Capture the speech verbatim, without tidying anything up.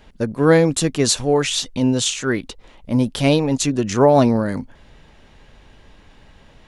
The groom took his horse in the street, and he came into the drawing-room.